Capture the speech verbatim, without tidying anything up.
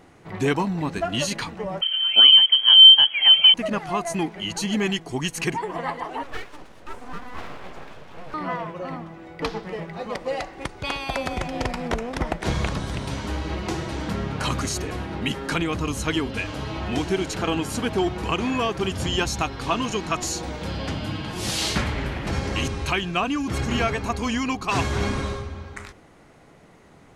出番までにじかん。的なパーツの位置決めにこぎつける。かくしてみっかにわたる作業で持てる力の全てをバルーンアートに費やした彼女たち。一体何を作り上げたというのか。